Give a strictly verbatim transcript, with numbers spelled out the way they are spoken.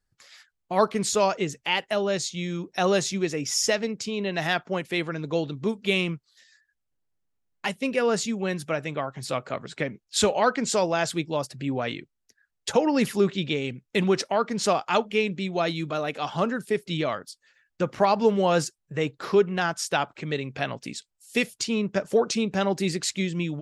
Arkansas is at L S U. L S U is a seventeen and a half point favorite in the Golden Boot game. I think L S U wins, but I think Arkansas covers. Okay. So Arkansas last week lost to B Y U. Totally fluky game in which Arkansas outgained B Y U by like one hundred fifty yards. The problem was they could not stop committing penalties. fifteen, fourteen penalties, excuse me,